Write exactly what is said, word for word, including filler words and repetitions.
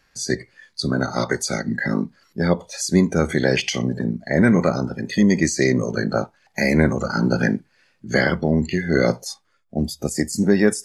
zu meiner Arbeit sagen kann. Ihr habt das Winter vielleicht schon in den einen oder anderen Krimi gesehen oder in der einen oder anderen Werbung gehört. Und da sitzen wir jetzt